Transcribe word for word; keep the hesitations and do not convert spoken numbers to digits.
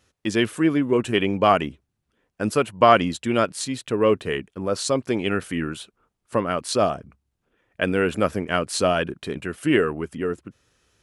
is a freely rotating body, and such bodies do not cease to rotate unless something interferes from outside, and there is nothing outside to interfere with the Earth.